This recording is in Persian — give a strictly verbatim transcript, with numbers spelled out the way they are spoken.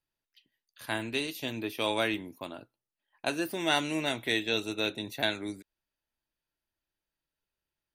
خنده چندشاوری می کند. ازتون ممنونم که اجازه دادین چند روزی